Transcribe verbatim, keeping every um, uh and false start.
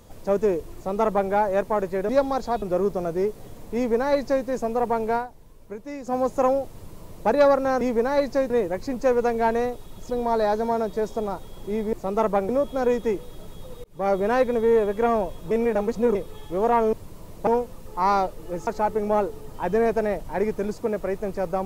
చవితి సందర్భంగా ఏర్పాటు చేయడం సిఎంఆర్ షాపింగ్ జరుగుతున్నది. ఈ వినాయక చవితి సందర్భంగా ప్రతి సంవత్సరం పర్యావరణ ఈ వినాయక చవితిని రక్షించే విధంగానే షాపింగ్ మాల్ యాజమాన్యం చేస్తున్న ఈ సందర్భంగా వినూత్న రీతి వినాయకుని విగ్రహం దీన్ని డంబిష్ణుడి వివరాలను ఆ షాపింగ్ మాల్ అధినేతనే అడిగి తెలుసుకునే ప్రయత్నం చేద్దాం.